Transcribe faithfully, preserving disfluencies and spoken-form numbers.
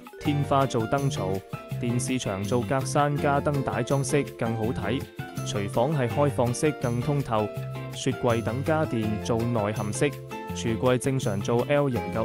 天花做燈槽，電視牆做格柵加燈帶裝飾更好睇。廚房係開放式更通透，雪櫃等家電做內嵌式，櫥櫃正常做 L 型夠。